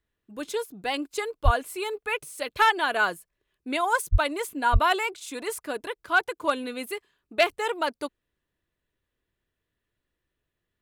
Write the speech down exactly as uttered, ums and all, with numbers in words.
بہٕ چھس بینک چن پالسین پیٹھ سیٹھاہ ناراض۔ مےٚ اوس پننس نابالغ شرس خٲطرٕ کھاتہٕ کھولنہٕ وز بہتر مدتک